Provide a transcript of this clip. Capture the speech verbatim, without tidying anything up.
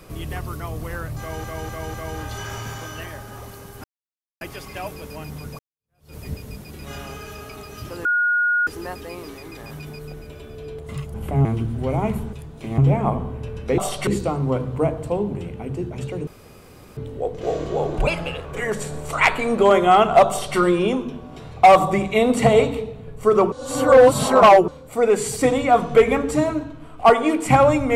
You never know where it go, go, go, goes from there. I just dealt with one for Chesapeake. Uh, so there's methane in that. Found what I found out based on what Brett told me. I did. I started. Whoa, whoa, whoa! Wait a minute. There's fracking going on upstream of the intake for the for the city of Binghamton. Are you telling me?